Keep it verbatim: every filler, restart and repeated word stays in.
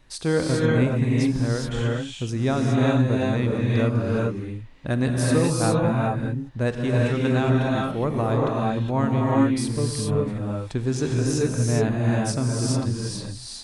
Stir of Nathan's parish was a young man by the name of Dudley, and it so happened that he had driven out before light the morning spoken of to visit a sick man at some distance.